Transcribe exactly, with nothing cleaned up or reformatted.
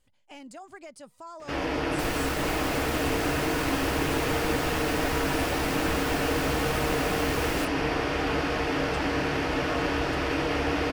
And don't forget to follow.